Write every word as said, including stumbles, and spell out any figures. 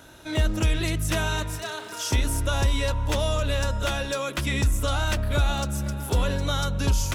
Метры летят, чистое поле, далекий закат. Вольно дышу.